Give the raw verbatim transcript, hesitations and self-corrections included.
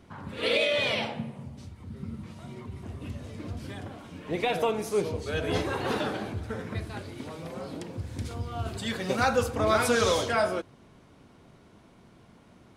Мне кажется, он не слышал. Тихо, не надо спровоцировать.